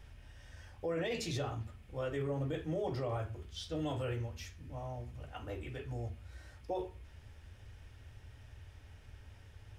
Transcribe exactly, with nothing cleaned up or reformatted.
Or an eighties amp, where they were on a bit more drive, but still not very much. Well, maybe a bit more. But